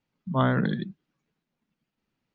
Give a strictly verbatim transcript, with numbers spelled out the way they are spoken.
My lady.